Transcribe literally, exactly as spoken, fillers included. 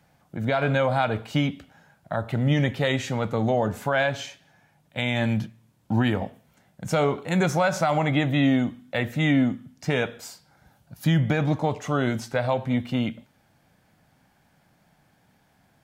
We've got to know how to keep our communication with the Lord fresh and real. And so in this lesson, I want to give you a few tips, a few biblical truths to help you keep